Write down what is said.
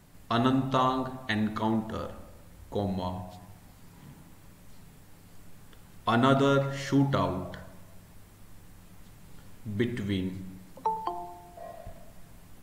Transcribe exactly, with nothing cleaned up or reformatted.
Anantang encounter, comma, another shootout between